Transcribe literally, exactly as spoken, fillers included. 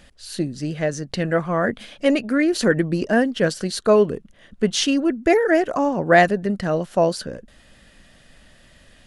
Susie has a tender heart, and it grieves her to be unjustly scolded, but she would bear it all rather than tell a falsehood.